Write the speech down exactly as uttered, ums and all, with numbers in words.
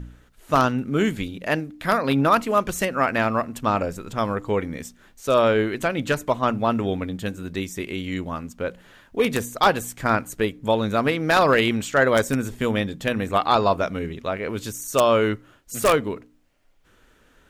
fun movie, and currently ninety-one percent right now on Rotten Tomatoes at the time of recording this. So it's only just behind Wonder Woman in terms of the D C E U ones, but we just, I just can't speak volumes. I mean, Mallory, even straight away, as soon as the film ended, turned to me, he's like, I love that movie. Like, it was just so, so good.